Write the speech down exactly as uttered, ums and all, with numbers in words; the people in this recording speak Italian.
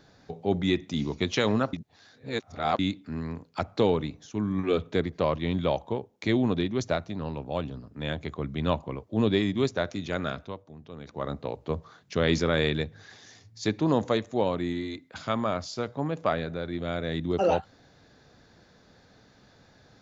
obiettivo, che c'è una tra i mh, attori sul territorio in loco che uno dei due stati non lo vogliono, neanche col binocolo. Uno dei due stati è già nato appunto nel quarantotto, cioè Israele. Se tu non fai fuori Hamas, come fai ad arrivare ai due allora, popoli?